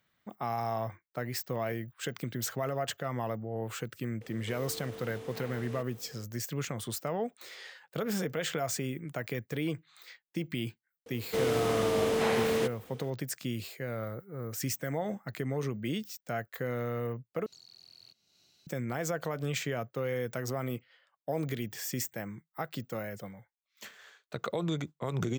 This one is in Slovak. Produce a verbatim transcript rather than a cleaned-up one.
a takisto aj všetkým tým schvaľovačkám alebo všetkým tým žiadosťam, ktoré potrebujeme vybaviť s distribučnou sústavou. Teraz by sme si prešli asi také tri typy tých, tých fotovoltických systémov, aké môžu byť. Tak prvý, ten najzákladnejší, a to je tzv. On-grid systém. Aký to je to? No? Tak on-grid